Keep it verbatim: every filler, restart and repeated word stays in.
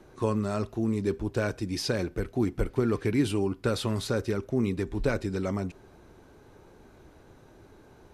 con alcuni deputati di S E L, per cui per quello che risulta sono stati alcuni deputati della maggioranza